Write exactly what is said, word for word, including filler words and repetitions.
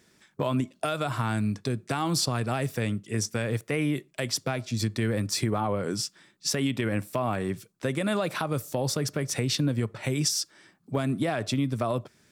But on the other hand, the downside, I think, is that if they expect you to do it in two hours, say you do it in five, they're going to like have a false expectation of your pace when, yeah, junior developer,